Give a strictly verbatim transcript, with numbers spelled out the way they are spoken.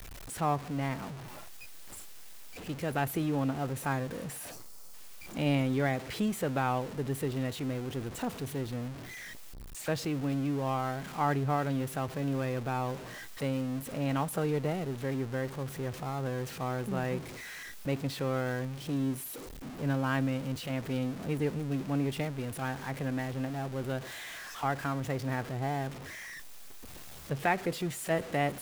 talk now, because I see you on the other side of this. And you're at peace about the decision that you made, which is a tough decision, especially when you are already hard on yourself anyway about things. And also your dad is very, you're very close to your father as far as mm-hmm. like making sure he's in alignment and champion. He's one of your champions. So I, I can imagine that that was a hard conversation to have to have. The fact that you set that